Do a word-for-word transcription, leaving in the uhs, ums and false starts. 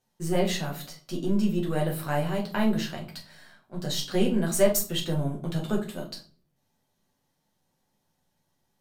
Gesellschaft die individuelle Freiheit eingeschränkt und das Streben nach Selbstbestimmung unterdrückt wird.